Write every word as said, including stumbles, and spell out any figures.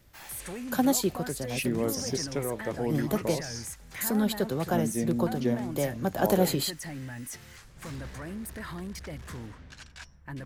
悲しいことじゃないと思うんですよ、うん、だってその人と別れることによってまた新しい